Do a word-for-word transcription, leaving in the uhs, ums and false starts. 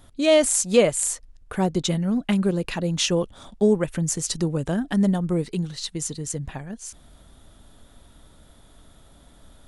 Yes, yes, cried the General, angrily cutting short all references to the weather and the number of English visitors in Paris.